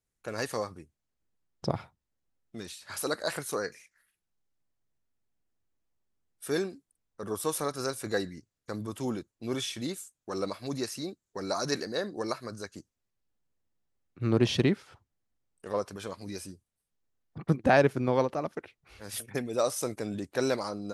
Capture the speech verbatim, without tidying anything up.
كان هيفا وهبي. صح. مش هسألك آخر سؤال. فيلم الرصاصة لا تزال في جيبي كان بطولة نور الشريف ولا محمود ياسين ولا عادل إمام ولا أحمد زكي؟ نور الشريف. غلط يا باشا، محمود ياسين. كنت عارف انه غلط على فكرة. الفيلم ده أصلا كان بيتكلم عن